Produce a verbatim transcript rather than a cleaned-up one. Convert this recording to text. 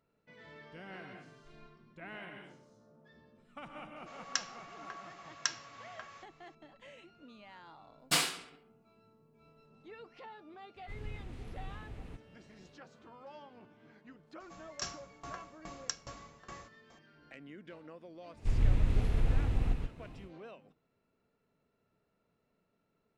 Dance! Dance! Meow. You can't make aliens dance! This is just wrong! You don't know what you're tampering with! And you don't know the lost skeleton of the but you will.